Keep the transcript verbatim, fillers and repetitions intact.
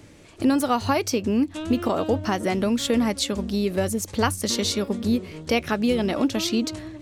In unserer heutigen Mikro-Europa-Sendung Schönheitschirurgie versus plastische Chirurgie, der gravierende Unterschied,